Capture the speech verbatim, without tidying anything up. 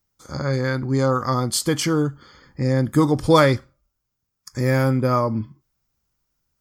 and we are on Stitcher and Google Play. And um,